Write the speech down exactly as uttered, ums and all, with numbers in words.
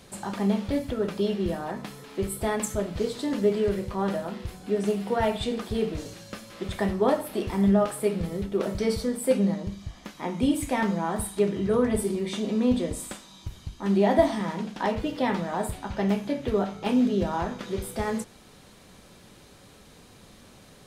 are connected to a D V R, which stands for Digital Video Recorder, using coaxial cable, which converts the analog signal to a digital signal, and these cameras give low resolution images. On the other hand, I P cameras are connected to a N V R, which stands